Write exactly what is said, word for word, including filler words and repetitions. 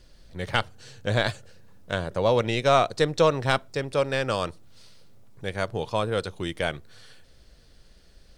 นะครับนะฮะอ่าแต่ว่าวันนี้ก็เจ้มจนครับเจ้มจนแน่นอนนะครับหัวข้อที่เราจะคุยกัน